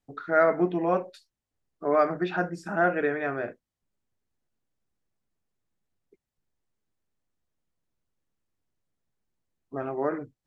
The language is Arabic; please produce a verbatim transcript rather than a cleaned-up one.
وكبطولات هو مفيش حد يستحقها غير يمين يامال. ما انا بقول